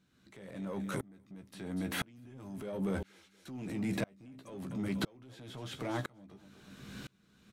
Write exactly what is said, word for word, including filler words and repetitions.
En ook met, met, met vrienden, hoewel we toen in die tijd niet over de methodes en zo spraken.